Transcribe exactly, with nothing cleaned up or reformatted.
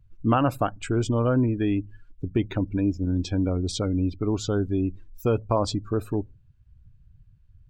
manufacturers, not only the, the big companies, the Nintendo, the Sonys, but also the third-party peripheral